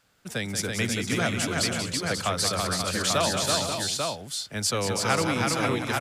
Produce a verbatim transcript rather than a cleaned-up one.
things that maybe you do have choices that cause suffering to yourselves. yourselves. And so, how do we, how do we